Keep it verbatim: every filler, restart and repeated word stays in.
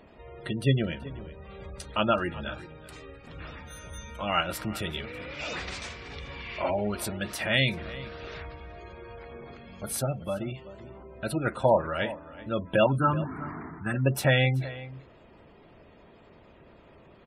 Continuing. I'm not reading that. Alright, let's continue. Oh, it's a Metang. What's up, buddy? That's what they're called, right? No, Beldum, then Metang.